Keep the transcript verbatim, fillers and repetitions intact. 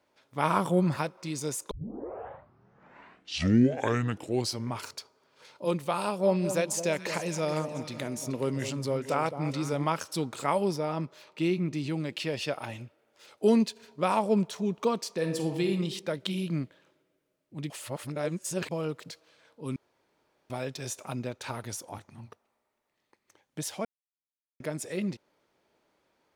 Warum hat dieses so eine große Macht? Und warum setzt der Kaiser und die ganzen römischen Soldaten diese Macht so grausam gegen die junge Kirche ein? Und warum tut Gott denn so wenig dagegen? Und die Pfaffen folgt und Gewalt ist an der Tagesordnung. Bis heute ganz ähnlich.